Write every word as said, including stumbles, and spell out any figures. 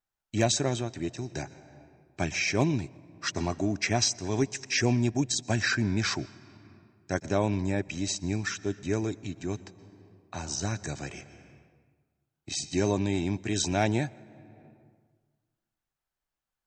Я сразу ответил «да», польщенный, что могу участвовать в чем-нибудь с большим Мишу. Тогда он мне объяснил, что дело идет о заговоре. Сделанное им признание